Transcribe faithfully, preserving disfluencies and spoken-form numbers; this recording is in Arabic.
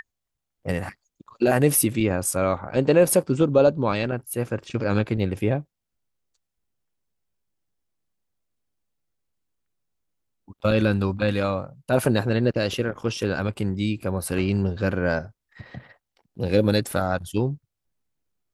يعني الحاجات دي كلها نفسي فيها الصراحة. انت نفسك تزور بلد معينة، تسافر تشوف الاماكن اللي فيها؟ تايلاند وبالي. اه تعرف ان احنا لنا تأشيرة نخش الاماكن دي كمصريين من غير من غير ما ندفع رسوم.